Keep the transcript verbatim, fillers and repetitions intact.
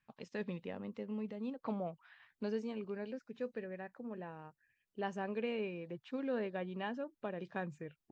esto definitivamente es muy dañino, como, no sé si alguna vez lo escuchó, pero era como la, la sangre de, de chulo, de gallinazo para el cáncer.